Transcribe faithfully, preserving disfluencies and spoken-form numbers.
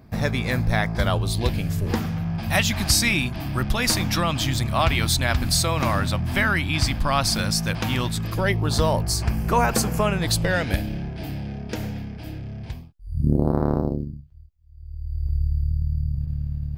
heavy impact that I was looking for. As you can see, replacing drums using AudioSnap and Sonar is a very easy process that yields great results. Go have some fun and experiment.